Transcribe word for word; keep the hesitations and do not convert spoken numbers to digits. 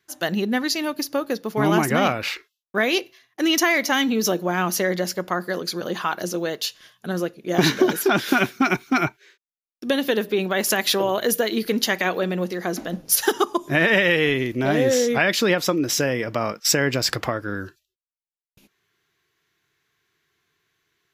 husband. He had never seen Hocus Pocus before oh last night. Oh my gosh. Right? And the entire time he was like, wow, Sarah Jessica Parker looks really hot as a witch. And I was like, yeah, she does. The benefit of being bisexual is that you can check out women with your husband. So Hey, nice. Hey. I actually have something to say about Sarah Jessica Parker.